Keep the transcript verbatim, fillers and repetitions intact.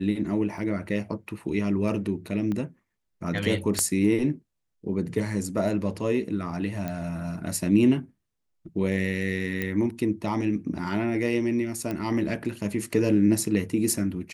لين اول حاجه، بعد كده يحطوا فوقيها الورد والكلام ده، بعد كده جميل. كرسيين، وبتجهز بقى البطايق اللي عليها اسامينا. وممكن تعمل، يعني انا جاي مني مثلا اعمل اكل خفيف كده للناس اللي هتيجي، ساندوتش